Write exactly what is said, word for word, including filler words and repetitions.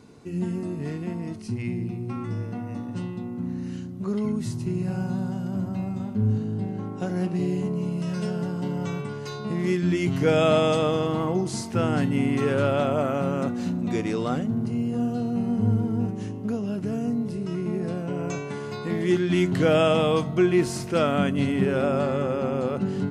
грустия, робения, велика устания, Гренландия, голодандия, велика блистания.